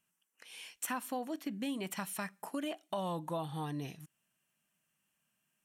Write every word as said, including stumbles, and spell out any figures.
تفاوت بین تفکر آگاهانه